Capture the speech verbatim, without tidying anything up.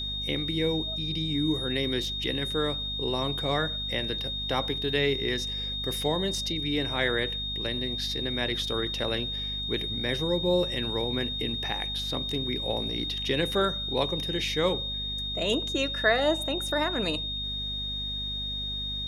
M B O E D U. Her name is Jennifer Lonkar, and the t- topic today is Performance T V in Higher Ed, Blending Cinematic Storytelling with Measurable Enrollment Impact, something we all need. Jennifer, welcome to the show. Thank you, Chris. Thanks for having me.